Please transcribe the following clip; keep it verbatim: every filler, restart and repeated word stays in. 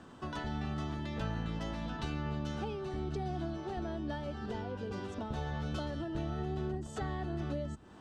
Hey, we're gentle women, light, lively and small, but when we're in the saddle, we're